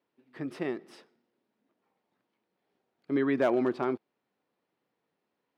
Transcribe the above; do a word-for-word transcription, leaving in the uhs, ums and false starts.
content. Let me read that one more time.